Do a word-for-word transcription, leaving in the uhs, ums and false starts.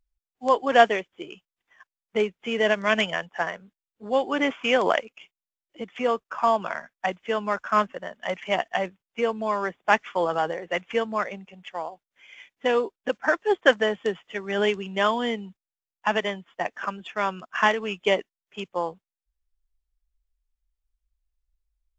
what would others see? They'd see that I'm running on time. What would it feel like? It'd feel calmer. I'd feel more confident. I'd, I'd feel more respectful of others. I'd feel more in control. So the purpose of this is to really, we know in evidence that comes from how do we get people